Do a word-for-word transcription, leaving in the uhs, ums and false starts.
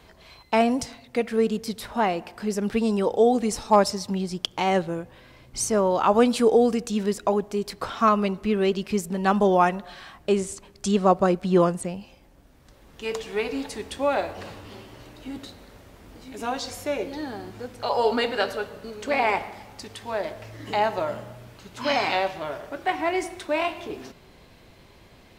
And get ready to twerk, because I'm bringing you all this hottest music ever. So I want you, all the divas out there, to come and be ready, because the number one is Diva by Beyonce. Get ready to twerk. You is that what she said? Yeah. That's, oh, oh, maybe that's what... Twerk. To twerk. Ever. To twerk. Ever. What the hell is twerking?